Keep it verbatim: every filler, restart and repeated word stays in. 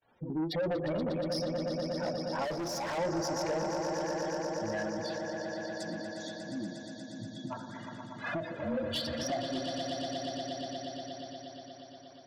Eternal paintings. How, how this how this is done? And I don't understand exactly.